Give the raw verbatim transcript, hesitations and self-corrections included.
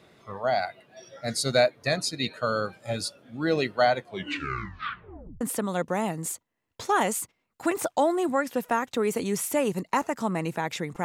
the rack. And so that density curve has really radically changed. And similar brands. Plus, Quince only works with factories that use safe and ethical manufacturing practices.